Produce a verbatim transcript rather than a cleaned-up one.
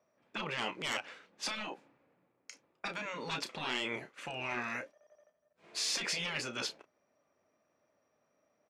Oh damn, yeah. So, I've been Let's Playing for six years at this point.